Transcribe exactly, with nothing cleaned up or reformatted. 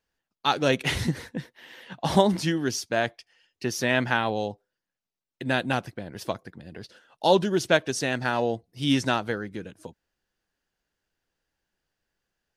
I, like, all due respect to Sam Howell, not not the Commanders, fuck the Commanders. All due respect to Sam Howell, he is not very good at football.